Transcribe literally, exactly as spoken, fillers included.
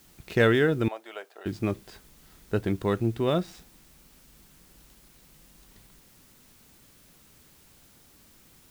carrier. The modulator is not that important to us.